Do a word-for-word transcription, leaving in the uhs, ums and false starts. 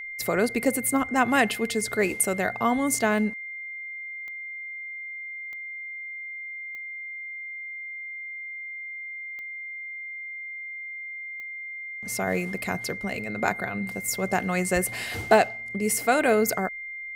photos because it's not that much, which is great. So they're almost done. Sorry, the cats are playing in the background. That's what that noise is. But these photos are